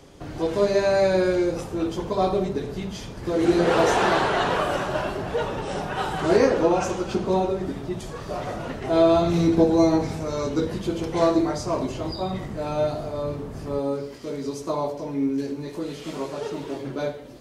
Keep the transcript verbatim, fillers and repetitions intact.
Toto je čokoládový drtič, ktorý je vlastne... No je, volá sa to čokoládový drtič. Um, podľa uh, drtiča čokolády Marcela Duchampa, uh, uh, v, ktorý zostáva v tom ne- nekonečnom rotačnom pohybe